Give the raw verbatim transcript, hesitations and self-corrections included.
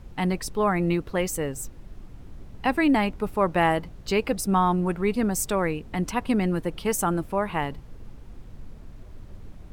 and exploring new places. Every night before bed, Jacob's mom would read him a story and tuck him in with a kiss on the forehead.